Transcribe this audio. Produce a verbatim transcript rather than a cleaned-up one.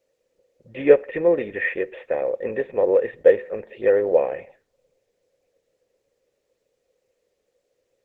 The optimal leadership style in this model is based on theory Y.